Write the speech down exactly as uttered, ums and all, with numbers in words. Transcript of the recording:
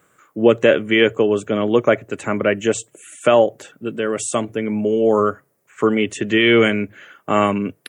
what that vehicle was going to look like at the time, but I just felt that there was something more for me to do. And um,